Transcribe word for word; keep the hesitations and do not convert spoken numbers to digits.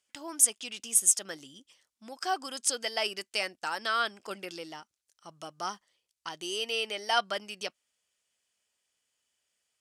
Home security system ಅಲ್ಲಿ ಮುಖ ಗುರುತ್ಸೋದೆಲ್ಲ ಇರುತ್ತೆ ಅಂತ ನಾ ಅನ್ಕೊಂಡಿರ್ಲಿಲ್ಲ. ಅಬ್ಬಬ್ಬಾ! ಅದೇನೇನೆಲ್ಲ ಬಂದಿದ್ಯಪ್ಪ!